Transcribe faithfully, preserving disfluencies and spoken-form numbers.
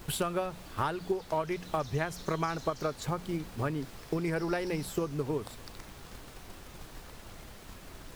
सँग हालको अडिट अभ्यास प्रमाणपत्र छ कि भनी उनीहरूलाई नै सोध्नुहोस्।